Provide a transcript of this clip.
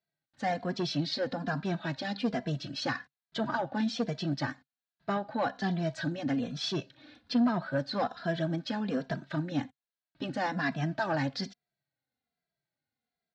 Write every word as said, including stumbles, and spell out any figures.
在国际形势动荡变化加剧的背景下，中澳关系的进展，包括战略层面的联系、经贸合作和人文交流等方面，并在马年到来之际